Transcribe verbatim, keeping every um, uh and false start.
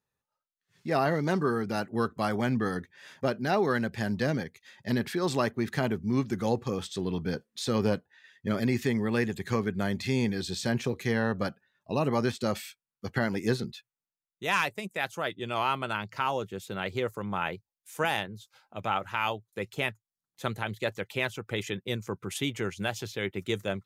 Yeah, I remember that work by Wenberg, but now we're in a pandemic, and it feels like we've kind of moved the goalposts a little bit so that, you know, anything related to COVID nineteen is essential care, but a lot of other stuff apparently isn't. Yeah, I think that's right. You know, I'm an oncologist, and I hear from my friends about how they can't sometimes get their cancer patient in for procedures necessary to give them